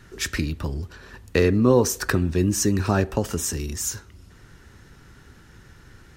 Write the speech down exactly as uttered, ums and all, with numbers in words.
people a most convincing hypothesis.